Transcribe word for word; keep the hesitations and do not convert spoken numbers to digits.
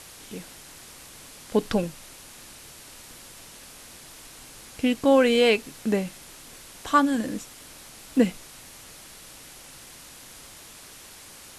보통 길거리에 네 파는 음식. 네